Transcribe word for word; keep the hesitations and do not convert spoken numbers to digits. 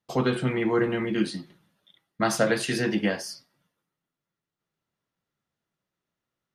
خودتون میبرین و میدوزین. مسئله چیز دیگه است.